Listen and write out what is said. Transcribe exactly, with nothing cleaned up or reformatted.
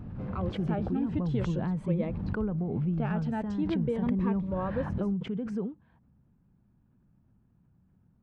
Auszeichnung für Tierschutzprojekt. Der alternative Bärenpark Morbis ist